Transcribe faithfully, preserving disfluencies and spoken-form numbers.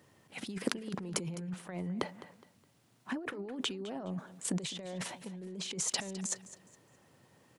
If you could lead me to him, friend, I would reward you well, said the sheriff in malicious tones.